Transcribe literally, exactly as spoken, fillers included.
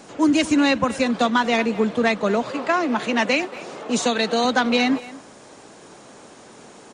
un diecinueve por ciento más de agricultura ecológica, imagínate, y sobre todo también